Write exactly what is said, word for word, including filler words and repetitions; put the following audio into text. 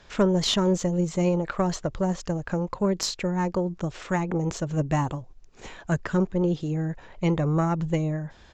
From the Champs-Élysées and across the Place de la Concorde straggled the fragments of the battle, a company here and a mob there,